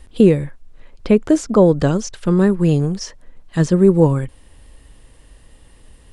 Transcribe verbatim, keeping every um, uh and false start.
Here, take this gold dust from my wings as a reward.